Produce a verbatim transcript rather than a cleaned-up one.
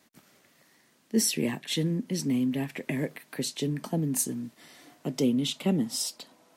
This reaction is named after Erik Christian Clemmensen, a Danish chemist.